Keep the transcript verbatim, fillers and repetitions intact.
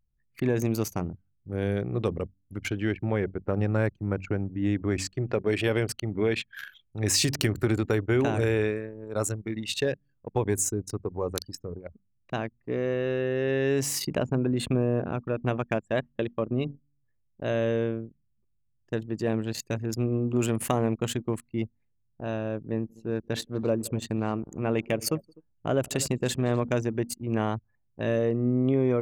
Chwilę z nim zostanę. E, No dobra, wyprzedziłeś moje pytanie. Na jakim meczu N B A byłeś? Z kim to byłeś? Ja wiem, z kim byłeś. Z Sitkiem, który tutaj był. Tak, E, Razem byliście. Opowiedz, co to była za historia. tak. e, Z Sitasem byliśmy akurat na wakacjach w Kalifornii. E, Też wiedziałem, że Sitas jest m- dużym fanem koszykówki, e, więc e, też wybraliśmy się na, na Lakersów, ale wcześniej też miałem okazję być i na e, New York